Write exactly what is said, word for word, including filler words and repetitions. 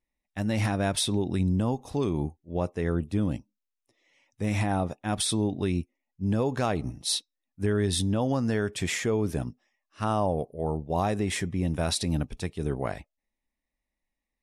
and they have absolutely no clue what they are doing. They have absolutely no guidance. There is no one there to show them how or why they should be investing in a particular way.